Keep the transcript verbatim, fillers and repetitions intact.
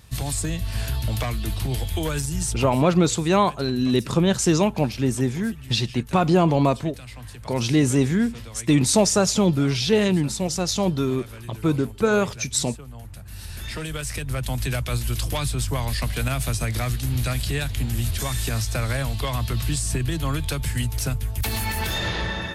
Pensez, on parle de cours Oasis. Genre moi je me souviens, les premières saisons quand je les ai vues, j'étais pas bien dans ma peau. Quand je les ai vues, c'était une sensation de gêne, une sensation de un peu de peur, tu te sens. Cholet Basket va tenter la passe de trois ce soir en championnat face à Gravelines Dunkerque, une victoire qui installerait encore un peu plus C B dans le top huit.